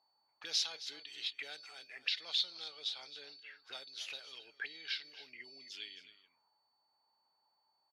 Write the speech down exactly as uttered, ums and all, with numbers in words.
Deshalb würde ich gern ein entschlosseneres Handeln seitens der Europäischen Union sehen.